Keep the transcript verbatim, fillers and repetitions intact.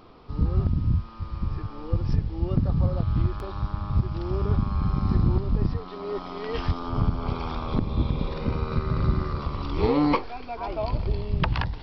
Segura, segura, tá fora da pista. Segura, segura, tá em cima de mim aqui. Aí.